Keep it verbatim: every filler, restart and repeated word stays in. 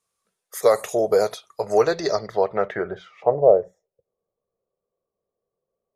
fragt Robert, obwohl er die Antwort natürlich schon weiß.